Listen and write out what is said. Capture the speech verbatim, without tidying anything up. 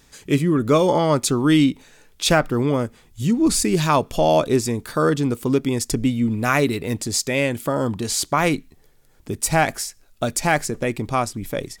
If you were to go on to read chapter one, you will see how Paul is encouraging the Philippians to be united and to stand firm despite the tax attacks that they can possibly face.